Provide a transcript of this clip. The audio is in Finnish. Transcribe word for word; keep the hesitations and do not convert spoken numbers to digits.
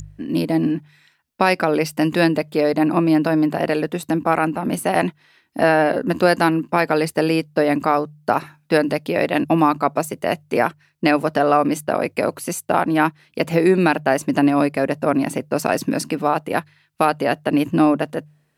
niiden paikallisten työntekijöiden omien toimintaedellytysten parantamiseen. Me tuetaan paikallisten liittojen kautta työntekijöiden omaa kapasiteettia neuvotella omista oikeuksistaan ja että he ymmärtäisivät, mitä ne oikeudet on ja sitten osaisivat myöskin vaatia, vaatia, että niitä noudatetaan.